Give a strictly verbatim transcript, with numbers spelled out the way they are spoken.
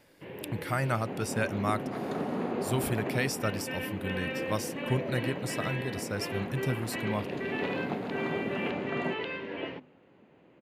Und keiner hat bisher im Markt so viele Case Studies offengelegt, was Kundenergebnisse angeht. Das heißt, wir haben Interviews gemacht.